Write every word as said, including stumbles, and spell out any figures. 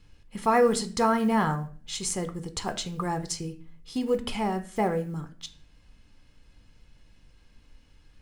"If I were to die now," she said with a touching gravity, "he would care very much."